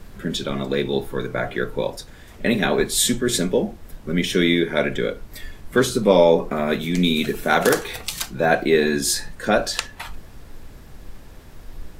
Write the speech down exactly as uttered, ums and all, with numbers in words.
printed on a label for the back of your quilt. Anyhow, it's super simple. Let me show you how to do it. First of all, uh, you need fabric that is cut